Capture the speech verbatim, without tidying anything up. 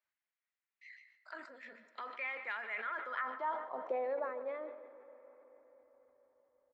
Ô kê, trời ơi, bạn nói là tui ăn chớ. Ô kê, bye bye nhá.